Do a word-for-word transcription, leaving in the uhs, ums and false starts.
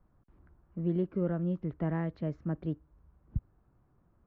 Великий уравнитель, вторая часть смотреть.